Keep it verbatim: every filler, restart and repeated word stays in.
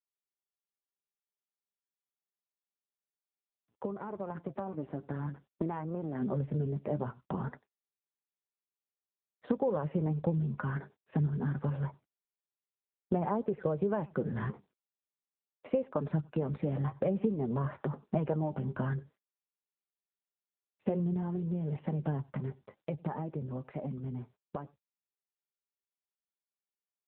Kun Arto lähti talvisotaan, minä en millään olisi mennyt evakkoon. Sukulaisinen kumminkaan, sanoin Arvolle. Me äiti soi Jyväskylään. Siskon sakki on siellä, ei sinne mahtu, eikä muutenkaan. Sen minä olin mielessäni päättänyt, että äitin luokse en mene, vaikka